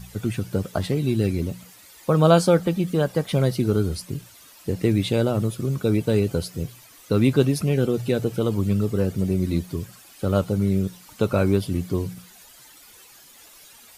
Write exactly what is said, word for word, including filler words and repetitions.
हटू शकतात अशाही लिहिल्या गेल्या. पण मला असं वाटतं की त्या त्या क्षणाची गरज असते, त्या त्या विषयाला अनुसरून कविता येत असते. कवी कधीच नाही ठरवत की आता चला भुजंग प्रयातमध्ये मी लिहितो, चला आता मी फक्त काव्यच लिहितो.